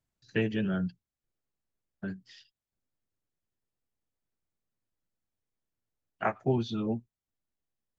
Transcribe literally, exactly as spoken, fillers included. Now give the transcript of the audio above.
Sei de nada. Né? Acusou.